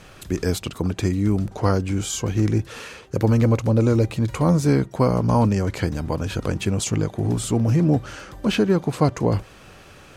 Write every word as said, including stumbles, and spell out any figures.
s b s dot com dot a u mkwaju Swahili. Yapo mengi ambayo tumeandalia, lakini tuanze kwa maoni ya Wakenya ambao wanaishi hapa nchini Australia kuhusu umuhimu wa sheria kufuatwa